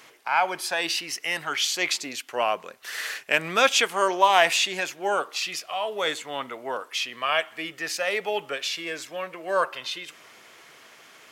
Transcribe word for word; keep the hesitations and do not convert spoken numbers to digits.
I would say she's in her sixties probably. And much of her life she has worked. She's always wanted to work. She might be disabled, but she has wanted to work, and she's